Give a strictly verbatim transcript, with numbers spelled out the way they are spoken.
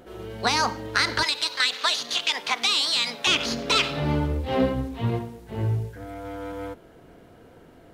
Well, I'm gonna get my first chicken today, and that's that.